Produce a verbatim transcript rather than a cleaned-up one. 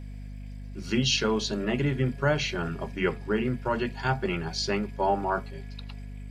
This shows a negative impression of the upgrading project happening at Saint Paul Market.